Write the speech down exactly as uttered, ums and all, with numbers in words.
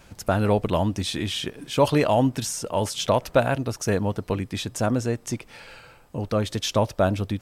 Das Berner Oberland ist, ist schon ein bisschen anders als die Stadt Bern. Das sieht man an der politischen Zusammensetzung. Und da ist die Stadt Bern schon deutlich